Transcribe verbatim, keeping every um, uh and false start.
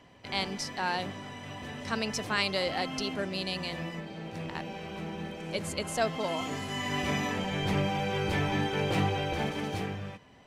And uh, coming to find a, a deeper meaning, and uh, it's, it's so cool.